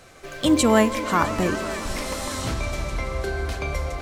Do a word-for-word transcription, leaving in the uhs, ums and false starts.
Enjoy Heartbeat.